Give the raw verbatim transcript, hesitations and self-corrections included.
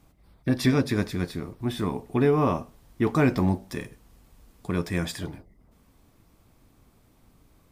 いや、違う違う違う違う。むしろ、俺は、良かれと思って、これを提案してるのよ。